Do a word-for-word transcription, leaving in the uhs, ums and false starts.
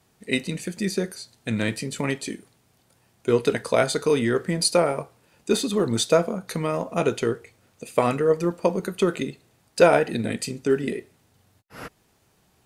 eighteen fifty-six and nineteen twenty-two. Built in a classical European style, this was where Mustafa Kemal Ataturk, the founder of the Republic of Turkey, died in nineteen thirty-eight.